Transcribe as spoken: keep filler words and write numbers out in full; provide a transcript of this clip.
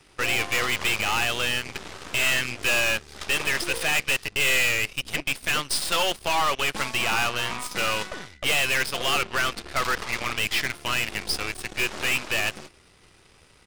already a very big island, and uh, then there's the fact that uh, he can be found so far away from the island, so yeah, there's a lot of ground to cover if you want to make sure to find him, so it's a good thing that